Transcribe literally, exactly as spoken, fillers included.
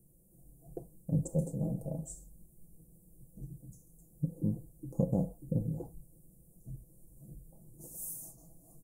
and twenty-nine pounds. Put that in there.